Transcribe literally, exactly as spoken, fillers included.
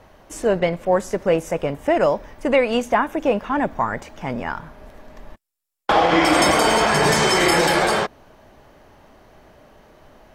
who have been forced to play second fiddle to their East African counterpart, Kenya.